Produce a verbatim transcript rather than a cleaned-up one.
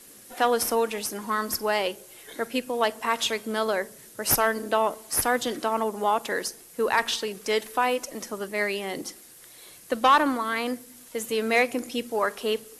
Fellow soldiers in harm's way were people like Patrick Miller or Sergeant Donald Walters, who actually did fight until the very end. The bottom line is the American people are capable